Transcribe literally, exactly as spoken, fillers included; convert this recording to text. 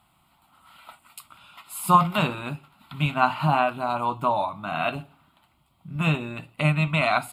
Så nu, mina herrar och damer, nu är ni med